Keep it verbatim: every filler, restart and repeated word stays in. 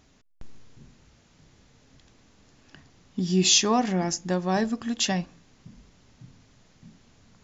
еще раз давай выключай